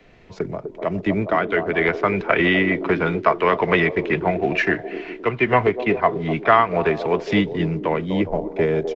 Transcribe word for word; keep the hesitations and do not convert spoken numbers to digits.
食物，咁點解對佢哋嘅身體佢想達到一個乜嘢嘅健康好處？咁點樣去結合而家我哋所知現代醫學嘅